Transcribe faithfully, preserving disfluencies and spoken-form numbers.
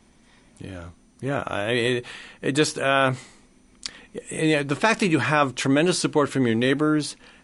Yeah. Yeah. I, it, it just, uh, yeah, the fact that you have tremendous support from your neighbors